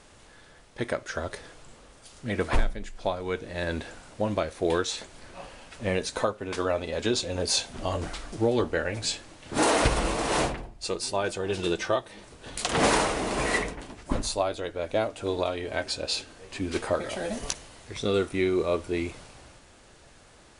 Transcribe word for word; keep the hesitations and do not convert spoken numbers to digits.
pickup truck made of half inch plywood and one by fours, and it's carpeted around the edges, and it's on roller bearings, so it slides right into the truck and slides right back out to allow you access to the cargo. There's another view of the